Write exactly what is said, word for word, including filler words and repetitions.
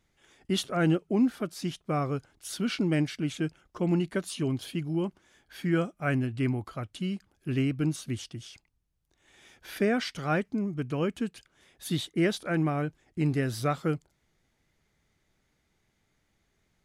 ist eine unverzichtbare zwischenmenschliche Kommunikationsfigur für eine Demokratie lebenswichtig. Fair streiten bedeutet, sich erst einmal in der Sache